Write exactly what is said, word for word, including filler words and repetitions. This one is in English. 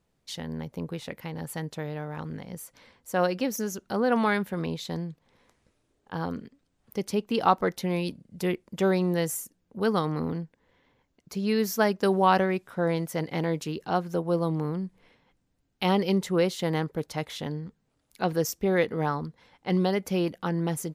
I think we should kind of center it around this. So it gives us a little more information um, to take the opportunity d- during this willow moon to use like the watery currents and energy of the willow moon and intuition and protection of the spirit realm and meditate on messages